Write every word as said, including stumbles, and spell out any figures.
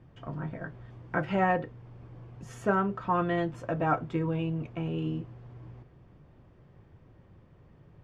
on my hair. I've had some comments about doing a